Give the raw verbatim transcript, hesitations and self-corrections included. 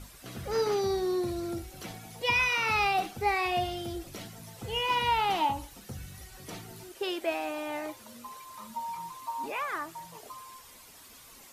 Mm, Daddy. Yeah. Okay, Bear. Yeah.